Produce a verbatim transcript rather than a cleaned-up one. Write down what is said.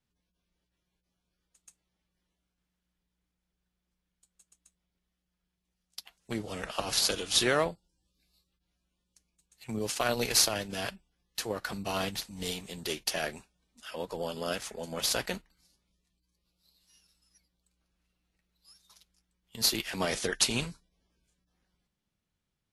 We want an offset of zero, and we will finally assign that to our combined name and date tag. I will go online for one more second. You can see M I thirteen.